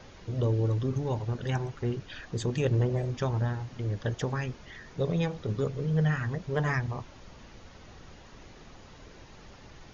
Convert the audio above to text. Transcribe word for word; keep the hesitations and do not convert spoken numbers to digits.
đầu đầu tư thu họ nó đem cái cái số tiền anh em cho người ta để người ta cho vay. Giống anh em tưởng tượng với ngân hàng đấy, ngân hàng đó